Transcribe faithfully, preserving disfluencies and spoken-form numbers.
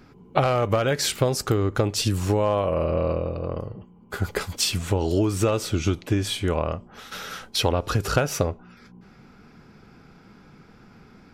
Ah bah Alex, je pense que quand il voit euh, quand il voit Rosa se jeter sur euh, sur la prêtresse,